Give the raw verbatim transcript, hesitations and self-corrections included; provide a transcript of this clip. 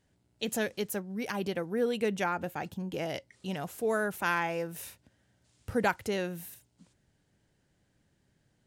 it's a, it's a, re- I did a really good job if I can get, you know, four or five productive